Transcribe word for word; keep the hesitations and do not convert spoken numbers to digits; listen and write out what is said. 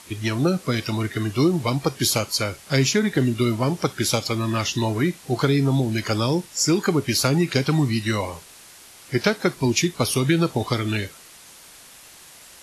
ежедневно, поэтому рекомендуем вам подписаться. А еще рекомендуем вам подписаться на наш новый украиномовный канал, ссылка в описании к этому видео. Итак, как получить пособие на похороны.